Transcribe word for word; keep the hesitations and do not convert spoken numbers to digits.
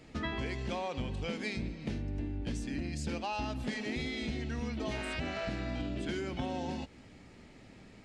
Et quand notre vie ici sera finie, nous danserons sûrement.